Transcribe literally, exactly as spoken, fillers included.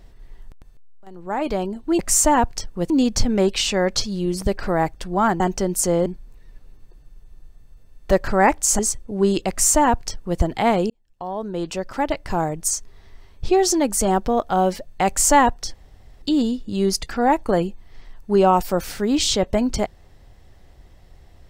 When writing, we accept we need to make sure to use the correct one. Sentences. The correct sentence is, we accept, with an A, all major credit cards. Here's an example of accept, E used correctly. We offer free shipping to